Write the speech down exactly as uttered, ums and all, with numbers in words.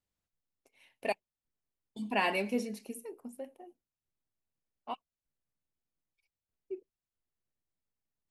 Pra comprarem o que a gente quiser, com certeza. Ó,